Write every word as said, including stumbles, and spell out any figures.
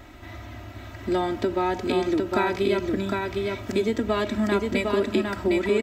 ਲਾਉਣ ਤੋਂ ਬਾਅਦ ਇਹ ਲੁੱਕ ਆ ਗਈ ਆਪਣੀ। ਇਹਦੇ ਤੋਂ ਬਾਅਦ ਹੁਣ ਆਪਣੇ ਕੋਲ ਇੱਕ ਹੋਰ